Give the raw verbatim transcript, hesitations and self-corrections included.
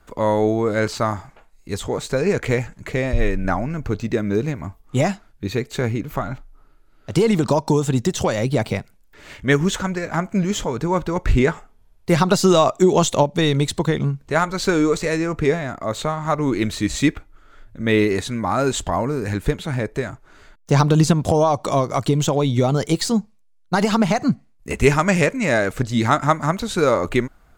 Og altså, jeg tror stadig, jeg kan, kan navnene på de der medlemmer. Ja. Hvis jeg ikke tager helt fejl. Ja, det er alligevel godt gået, fordi det tror jeg ikke, jeg kan. Men jeg husker ham, der, ham den lyshårede, det var, det var Per. Det er ham, der sidder øverst op ved mixpokalen? Det er ham, der sidder øverst, ja, det var Per, ja. Og så har du M C Zip med sådan meget spraglet halvfemser-hat der. Det er ham, der ligesom prøver at, at, at gemme sig over i hjørnet af X'et? Nej, det er ham med hatten. Ja, det er ham med hatten, ja, fordi ham, ham, ham der sidder og gemmer